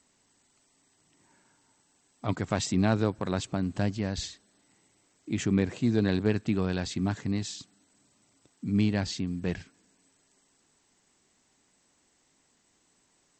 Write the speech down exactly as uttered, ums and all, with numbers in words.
Aunque fascinado por las pantallas y sumergido en el vértigo de las imágenes, mira sin ver.